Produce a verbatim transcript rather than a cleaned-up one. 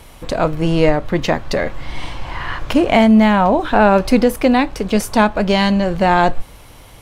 of the uh, projector. Okay, and now uh, to disconnect, just tap again that